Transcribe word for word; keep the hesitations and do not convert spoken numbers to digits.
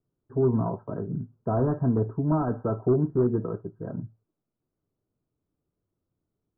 Methoden ausweisen. Daher kann der Tumor als Sarkom fehlgedeutet werden.